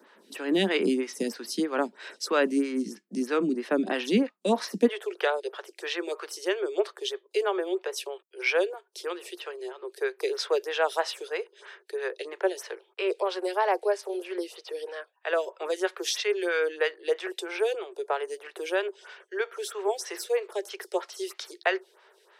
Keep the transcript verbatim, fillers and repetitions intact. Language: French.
urinaires et, et c'est associé voilà, soit à des, des hommes ou des femmes âgées. Or, ce n'est pas du tout le cas. Les pratiques que j'ai moi quotidiennes me montrent que j'ai énormément de patients jeunes qui ont des fuites urinaires. Donc euh, qu'elles soient déjà rassurées qu'elle n'est pas la seule. Et en général, à quoi sont dues les fuites urinaires ? Alors, on va dire que chez le, l'adulte jeune, on peut parler d'adulte jeune, le plus souvent, c'est soit une pratique sportive qui altère